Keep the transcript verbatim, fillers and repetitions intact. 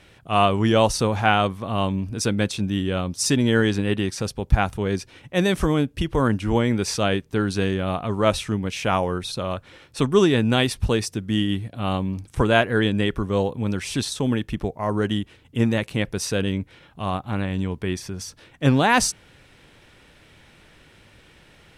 Uh, we also have, um, as I mentioned, the um, sitting areas and A D A accessible pathways. And then for when people are enjoying the site, there's a, uh, a restroom with showers. Uh, so really a nice place to be um, for that area in Naperville when there's just so many people already in that campus setting uh, on an annual basis. And last,